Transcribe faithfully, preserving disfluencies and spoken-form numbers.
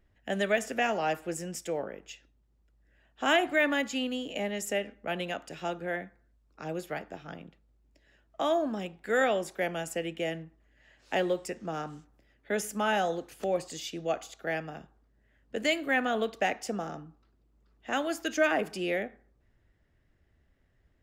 and the rest of our life was in storage. "Hi, Grandma Jeannie," Anna said, running up to hug her. I was right behind. "Oh, my girls," Grandma said again. I looked at Mom. Her smile looked forced as she watched Grandma. But then Grandma looked back to Mom. "How was the drive, dear?"